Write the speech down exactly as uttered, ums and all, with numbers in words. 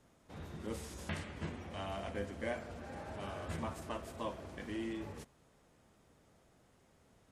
Terus uh, ada juga uh, smart start stop. Jadi